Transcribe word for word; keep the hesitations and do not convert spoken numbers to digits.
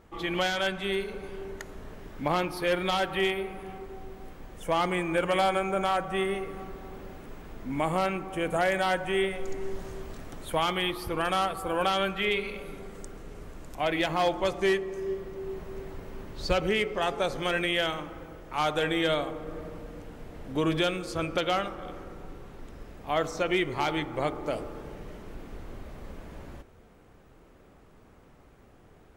चिन्मयानंद जी, महंत शेरनाथ जी, स्वामी निर्मलानंदनाथ जी, महंत चेताईनाथ जी, स्वामी श्रवणानंद जी और यहाँ उपस्थित सभी प्रातस्मरणीय आदरणीय गुरुजन संतगण और सभी भाविक भक्त,